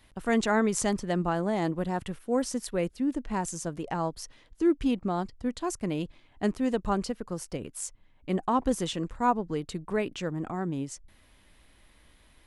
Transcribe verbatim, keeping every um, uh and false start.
A French army sent to them by land would have to force its way through the passes of the Alps, through Piedmont, through Tuscany, and through the Pontifical States, in opposition probably to great German armies.